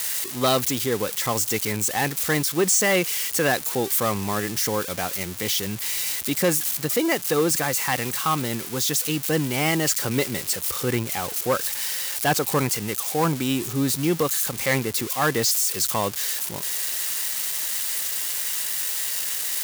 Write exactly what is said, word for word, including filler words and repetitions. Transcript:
Love to hear what Charles Dickens and Prince would say to that quote from Martin Short about ambition, because the thing that those guys had in common was just a bananas commitment to putting out work. That's according to Nick Hornby, whose new book comparing the two artists is called, well,